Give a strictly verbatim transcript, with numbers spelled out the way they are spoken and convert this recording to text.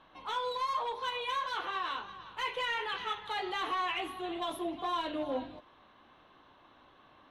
الله خيرها أكان حقا لها عز وسلطان